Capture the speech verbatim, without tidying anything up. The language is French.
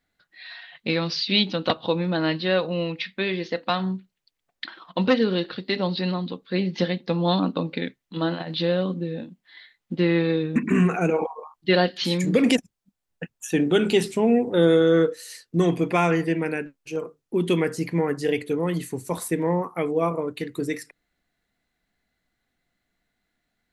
Et ensuite, on t'a promu manager ou tu peux, je sais pas, on peut te recruter dans une entreprise directement en tant que manager de, de, Alors, de la c'est une team. bonne question. C'est une bonne question. Euh, non, on peut pas arriver manager automatiquement et directement. Il faut forcément avoir euh, quelques expériences